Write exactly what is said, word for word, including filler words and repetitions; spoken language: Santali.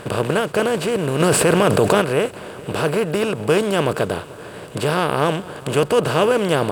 ᱵᱷᱟᱵᱽᱱᱟᱜ ᱠᱟᱱᱟ ᱡᱮ ᱱᱩᱱᱟᱹᱜ ᱥᱮᱨᱢᱟ ᱫᱚᱠᱟᱱ ᱨᱮ ᱵᱷᱟᱜᱮ ᱰᱤᱞ ᱵᱟᱹᱧ ᱧᱟᱢ ᱟᱠᱟᱫᱟ ᱡᱟᱦᱟᱸ ᱟᱢ ᱡᱚᱛᱚ ᱫᱷᱟᱣᱮᱢ ᱧᱟᱢᱟ